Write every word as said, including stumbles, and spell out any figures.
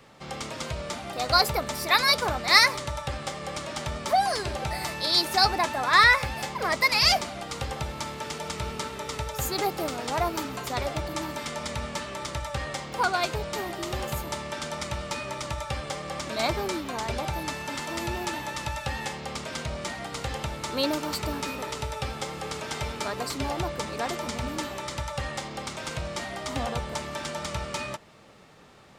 怪我しても知らないからね。ふう、いい勝負だったわ。またね。全てはわらわのざれ言なり、可愛がってあげようさ。女神はあなたの微笑なの。見逃してあげる。私もうまく見られたものね。